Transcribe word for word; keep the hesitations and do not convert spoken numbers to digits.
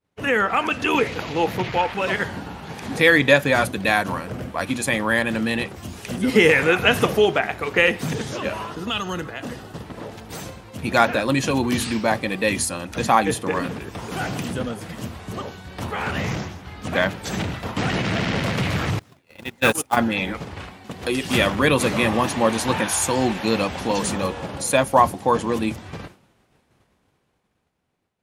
There, I'm gonna do it. A little football player. Terry definitely has the dad run. Like, he just ain't ran in a minute. Yeah, that's the fullback, okay? Yeah. It's not a running back. He got that. Let me show you what we used to do back in the day, son. That's how I used to run. Okay. And it does, I mean, yeah, Riddles again, once more, just looking so good up close. You know, Sephiroth, of course, really